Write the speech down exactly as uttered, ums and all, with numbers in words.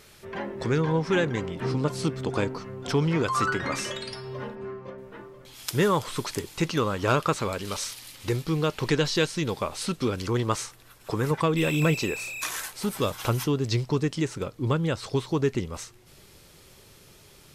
米のノンフライ麺に粉末スープとかよく調味料がついています。麺は細くて適度な柔らかさがあります。でんぷんが溶け出しやすいのかスープが濁ります。米の香りはいまいちです。スープは単調で人工的ですが旨味はそこそこ出ています。